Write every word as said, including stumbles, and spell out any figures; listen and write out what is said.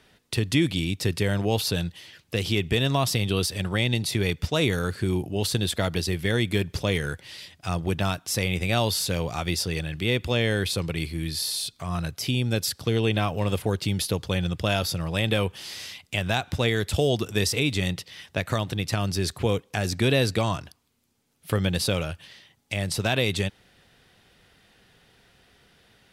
to Doogie, to Darren Wolfson, that he had been in Los Angeles and ran into a player who Wolfson described as a very good player, uh, would not say anything else. So obviously an N B A player, somebody who's on a team that's clearly not one of the four teams still playing in the playoffs in Orlando. And that player told this agent that Karl-Anthony Towns is, quote, as good as gone from Minnesota. And so that agent